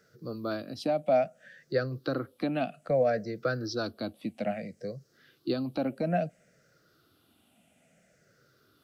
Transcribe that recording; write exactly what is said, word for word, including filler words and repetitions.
Siapa yang terkena kewajiban zakat fitrah itu? Yang terkena